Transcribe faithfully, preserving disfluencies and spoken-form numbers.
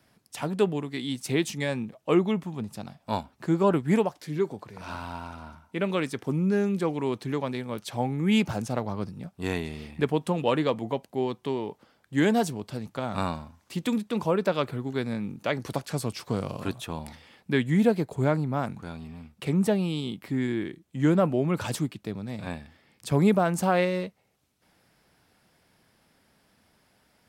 자기도 모르게 이 제일 중요한 얼굴 부분 있잖아요. 어. 그거를 위로 막 들려고 그래요. 아. 이런 걸 이제 본능적으로 들려고 하는데 이런 걸 정위 반사라고 하거든요. 예, 예, 예. 근데 보통 머리가 무겁고 또 유연하지 못하니까 어. 뒤뚱뒤뚱 거리다가 결국에는 땅에 부닥쳐서 죽어요. 그렇죠. 근데 유일하게 고양이만 고양이는 굉장히 그 유연한 몸을 가지고 있기 때문에 네. 정위 반사에